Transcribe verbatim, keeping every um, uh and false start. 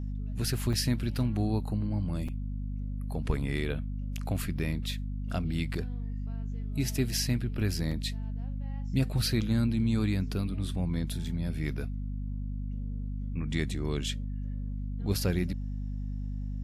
Você foi sempre tão boa como uma mãe, companheira, confidente, amiga, e esteve sempre presente, me aconselhando e me orientando nos momentos de minha vida. No dia de hoje, gostaria de